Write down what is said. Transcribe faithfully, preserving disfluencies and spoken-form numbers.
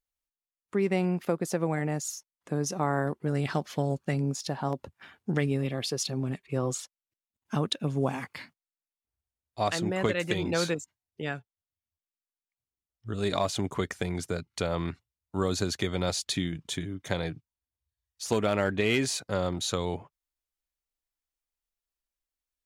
breathing, focus of awareness. Those are really helpful things to help regulate our system when it feels out of whack. Awesome, I'm mad quick that I didn't things. know this. Yeah. Really awesome, quick things that um, Rose has given us to to kind of slow down our days. Um, so